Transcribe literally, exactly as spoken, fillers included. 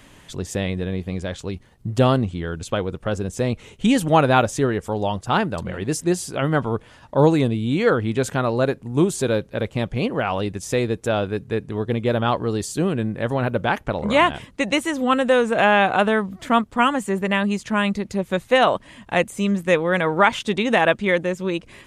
actually saying that anything is actually done here, despite what the president's saying. He has wanted out of Syria for a long time, though, Mary. This, this I remember early in the year, he just kind of let it loose at a at a campaign rally that say that uh, that, that we're going to get him out really soon, and everyone had to backpedal around yeah, that. This is one of those uh, other Trump promises that now he's trying to, to fulfill. Uh, it seems that we're in a rush to do that up here this week.